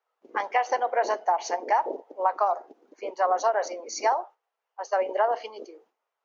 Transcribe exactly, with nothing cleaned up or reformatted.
En cas de no presentar-se'n cap, l'acord, fins aleshores inicial, esdevindrà definitiu.